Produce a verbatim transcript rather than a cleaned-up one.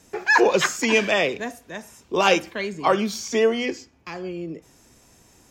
for a C M A. That's that's like that's crazy. Are you serious? I mean,